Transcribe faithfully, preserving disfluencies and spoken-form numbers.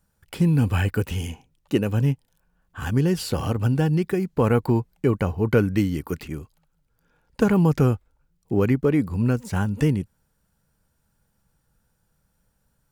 खिन्न भएको थिएँ किनभने हामीलाई सहरभन्दा निकै परको एउटा होटल दिइएको थियो, तर म त वरिपरि घुम्न चाहन्थेँ नि।